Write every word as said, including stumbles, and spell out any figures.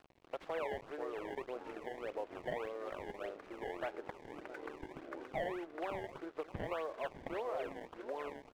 That's why I was really big when you told me about color and physical package. I want with the color of fluoride, one